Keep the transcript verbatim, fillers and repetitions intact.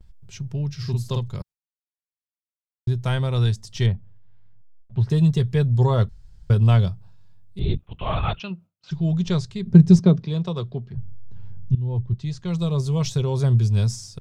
ще получиш отстъпка. Таймера да изтече. Последните пет броя веднага. И по този начин психологически притискат клиента да купи. Но ако ти искаш да развиваш сериозен бизнес,